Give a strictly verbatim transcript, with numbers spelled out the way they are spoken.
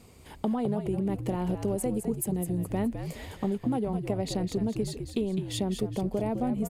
A mai napig megtalálható az egyik utcanevünkben, amit nagyon kevesen tudnak, és én sem tudtam korábban, hisz